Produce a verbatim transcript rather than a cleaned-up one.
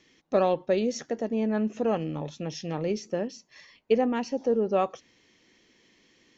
Però el país que tenien enfront els nacionalistes era massa heterodox.